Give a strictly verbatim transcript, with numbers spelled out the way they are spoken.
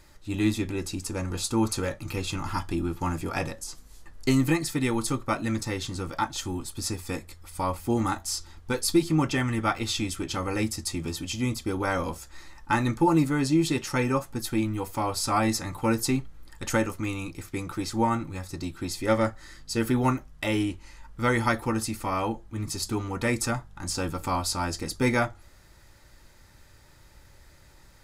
you lose the ability to then restore to it in case you're not happy with one of your edits. In the next video, we'll talk about limitations of actual specific file formats, but speaking more generally about issues which are related to this, which you do need to be aware of. And importantly, there is usually a trade-off between your file size and quality. A trade-off meaning if we increase one, we have to decrease the other. So if we want a very high quality file, we need to store more data, and so the file size gets bigger.